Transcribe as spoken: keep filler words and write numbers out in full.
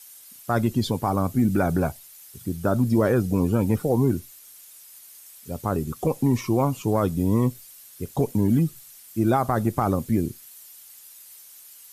Pas de question parlant pile blabla. Parce que Dadou D Y S Gonjan gen formule. Il a parlé de contenu show, show a gagné et contenu li et là pas de parlant pile.